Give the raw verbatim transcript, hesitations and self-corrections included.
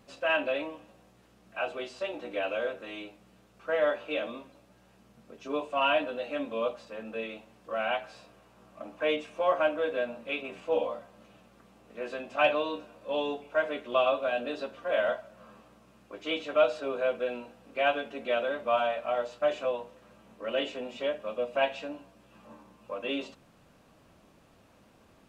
Standing as we sing together the prayer hymn, which you will find in the hymn books in the racks on page four hundred eighty-four. It is entitled, O Perfect Love, and is a prayer which each of us who have been gathered together by our special relationship of affection for these